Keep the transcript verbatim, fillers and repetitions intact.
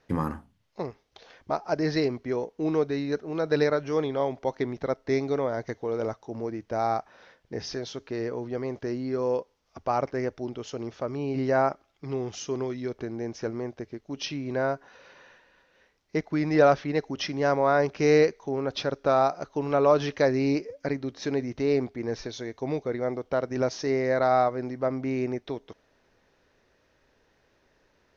settimana. Mm. Ma ad esempio, uno dei- una delle ragioni, no, un po' che mi trattengono è anche quello della comodità, nel senso che ovviamente io, a parte che appunto sono in famiglia, non sono io tendenzialmente che cucina e quindi alla fine cuciniamo anche con una certa, con una logica di riduzione di tempi, nel senso che comunque arrivando tardi la sera, avendo i bambini, tutto.